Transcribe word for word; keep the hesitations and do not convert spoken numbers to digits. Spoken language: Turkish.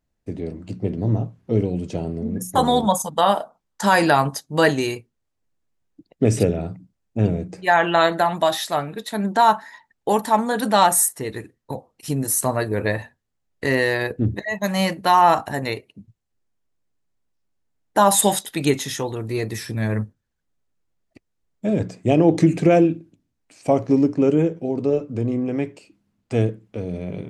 hissediyorum. Gitmedim ama öyle olacağını Hindistan umuyorum. olmasa da Tayland, Bali Mesela evet. yerlerden başlangıç. Hani daha ortamları daha steril o Hindistan'a göre. Ee, Hı. Ve hani daha hani daha soft bir geçiş olur diye düşünüyorum. Evet, yani o kültürel farklılıkları orada deneyimlemek de